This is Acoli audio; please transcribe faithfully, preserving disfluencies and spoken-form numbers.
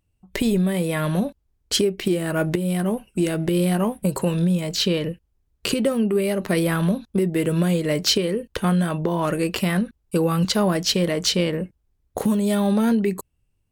Pii me yamo tye pyera abiro wi abiro i kom mia acel. Ki dong dwero pa yamo me bedo mail acel ton aboro keken i wang cawa acel acel kun yamo man